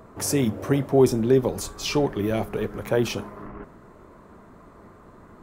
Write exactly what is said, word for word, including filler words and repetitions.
exceed pre-poisoned levels shortly after application.